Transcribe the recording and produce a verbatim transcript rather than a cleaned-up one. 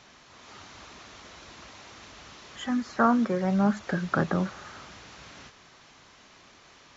шансон девяностых годов